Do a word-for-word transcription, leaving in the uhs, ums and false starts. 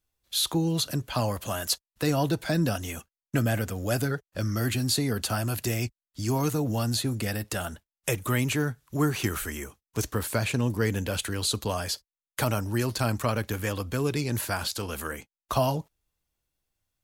Schools and power plants, they all depend on you. No matter the weather, emergency, or time of day, you're the ones who get it done. At Grainger, we're here for you with professional-grade industrial supplies. Count on real-time product availability and fast delivery. Call